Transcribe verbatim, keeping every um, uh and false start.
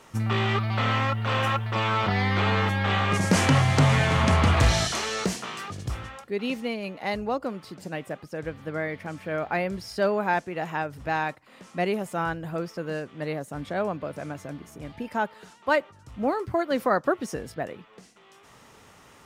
Good evening and welcome to tonight's episode of The Mary Trump Show. I am so happy to have back Mehdi Hasan, host of The Mehdi Hasan Show on both M S N B C and Peacock. But more importantly for our purposes, Mehdi,